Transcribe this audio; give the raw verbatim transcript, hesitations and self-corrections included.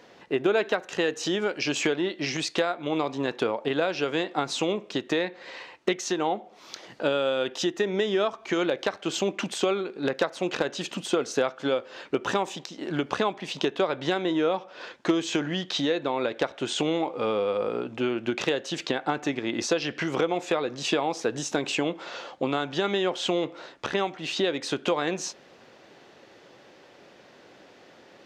Et de la carte créative, je suis allé jusqu'à mon ordinateur. Et là, j'avais un son qui était excellent. Euh, qui était meilleur que la carte son toute seule, la carte son créative toute seule. C'est-à-dire que le, le, préampli, le préamplificateur est bien meilleur que celui qui est dans la carte son euh, de, de créative qui est intégrée. Et ça, j'ai pu vraiment faire la différence, la distinction. On a un bien meilleur son préamplifié avec ce Torrens.